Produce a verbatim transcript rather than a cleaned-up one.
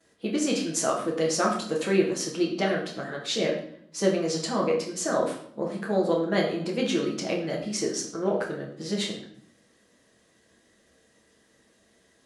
He busied himself with this after the three of us had leaped down to the Han ship, serving as a target himself, while he called on the men individually to aim their pieces and lock them in position.